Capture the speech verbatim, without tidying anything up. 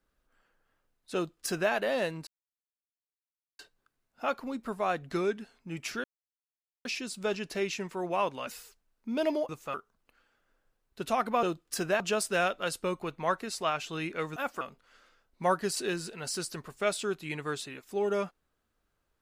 So to that end, how can we provide good, nutritious vegetation for wildlife? Minimal effort. To talk about to that, just that, I spoke with Marcus Lashley over the phone. Marcus is an assistant professor at the University of Florida.